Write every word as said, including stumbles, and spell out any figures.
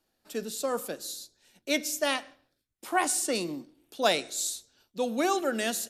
to the surface. It's that pressing place. The wilderness